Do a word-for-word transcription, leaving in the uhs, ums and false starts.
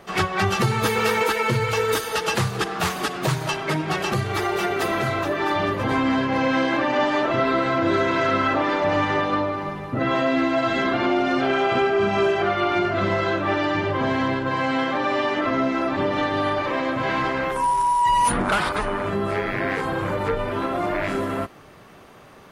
കഷ്ടം.